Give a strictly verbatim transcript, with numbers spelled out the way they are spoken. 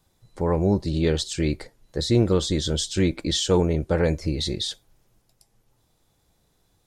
For a multi-year streak, the single-season streak is shown in parentheses.